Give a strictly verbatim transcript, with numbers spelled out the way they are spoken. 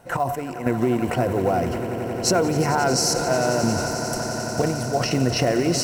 coffee in a really clever way. So he has, um, when he's washing the cherries,